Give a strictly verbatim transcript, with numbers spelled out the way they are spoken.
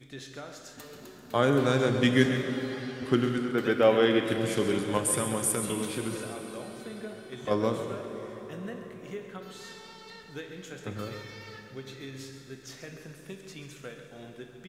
Aynen aynen. Bir gün kulübünü de bedavaya getirmiş oluruz. Mahzen mahzen dolaşırız. Allah. And then here comes the interesting thing, which is the tenth and fifteenth thread on the